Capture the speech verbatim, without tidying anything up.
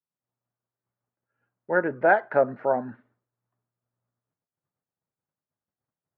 Where did that come from?